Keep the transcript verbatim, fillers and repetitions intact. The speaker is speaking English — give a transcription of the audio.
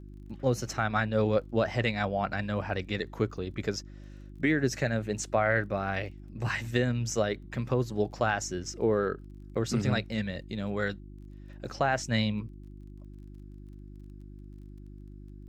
most of the time I know what, what heading I want. I know how to get it quickly, because Beard is kind of inspired by by Vim's like composable classes, or or something mm-hmm. like Emmet, you know, where a class name